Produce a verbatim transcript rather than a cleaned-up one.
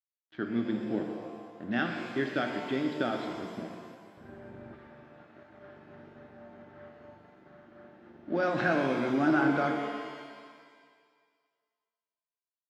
moving forward. And now, here's Doctor James Dobson with more. Well, hello everyone, I'm Doctor